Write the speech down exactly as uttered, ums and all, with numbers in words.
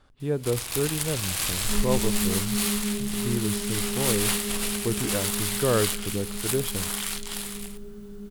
He had thus thirty men with him, twelve of whom he was to employ were to act as guards for the expedition.